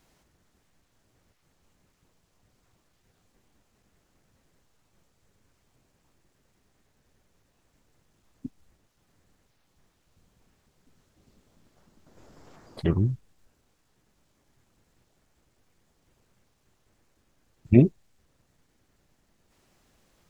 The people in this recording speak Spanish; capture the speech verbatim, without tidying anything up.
Sí. Ujú.